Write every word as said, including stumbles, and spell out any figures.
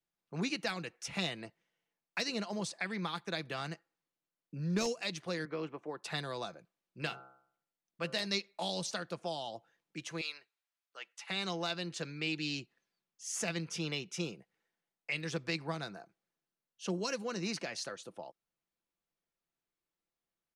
When we get down to ten, I think in almost every mock that I've done, no edge player goes before ten or eleven. None. But then they all start to fall between like ten, eleven to maybe seventeen, eighteen. And there's a big run on them. So what if one of these guys starts to fall?